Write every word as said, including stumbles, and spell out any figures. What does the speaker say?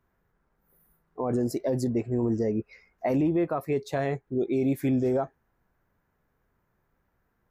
Emergency exit देखने को मिल जाएगी। एलीवे काफ़ी अच्छा है जो एरी फील देगा।